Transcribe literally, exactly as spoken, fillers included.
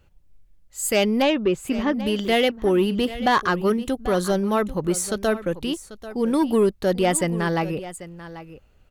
চেন্নাইৰ বেছিভাগ বিল্ডাৰে পৰিৱেশ বা আগন্তুক প্ৰজন্মৰ ভৱিষ্যতৰ প্ৰতি কোনো গুৰুত্ব দিয়া যেন নালাগে।